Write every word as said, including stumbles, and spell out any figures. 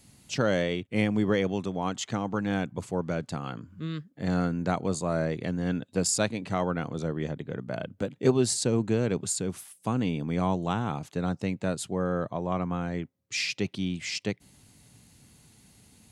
Trey, and we were able to watch Cal Burnett before bedtime. Mm. And that was like, and then the second Cal Burnett was over, you had to go to bed. But it was so good. It was so funny, and we all laughed. And I think that's where a lot of my shticky shtick